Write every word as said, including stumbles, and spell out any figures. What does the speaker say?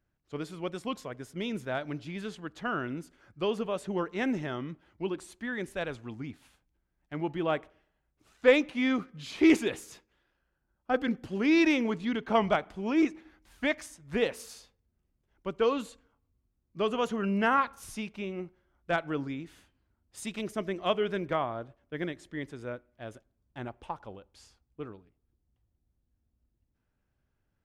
So this is what this looks like. This means that when Jesus returns, those of us who are in him will experience that as relief. And we'll be like, thank you, Jesus. I've been pleading with you to come back. Please fix this. But those, those of us who are not seeking that relief, seeking something other than God, they're going to experience as, a, as an apocalypse, literally.